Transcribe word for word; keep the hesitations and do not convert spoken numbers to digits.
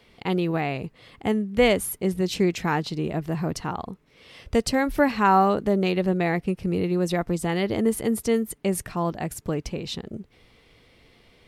anyway. And this is the true tragedy of the hotel. The term for how the Native American community was represented in this instance is called exploitation.